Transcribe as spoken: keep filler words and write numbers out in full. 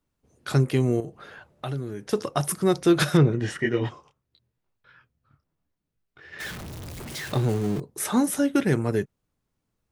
関係もあるので、ちょっと熱くなっちゃうからなんですけど、あの、さんさいぐらいまで